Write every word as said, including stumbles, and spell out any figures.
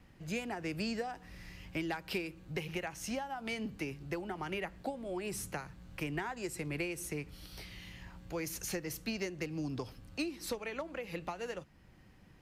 llena de vida, en la que desgraciadamente de una manera como esta, que nadie se merece, pues se despiden del mundo. Y sobre el hombre, el padre de los